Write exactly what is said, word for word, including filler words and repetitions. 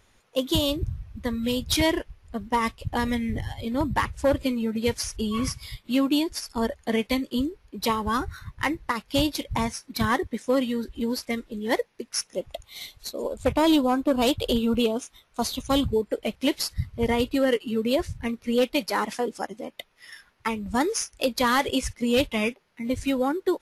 Again, the major uh, back, I mean, uh, you know, back fork in U D Fs is U D Fs are written in Java and packaged as jar before you use them in your Pix script. So if at all you want to write a U D F, first of all go to Eclipse, write your U D F and create a jar file for that. And once a jar is created, and if you want to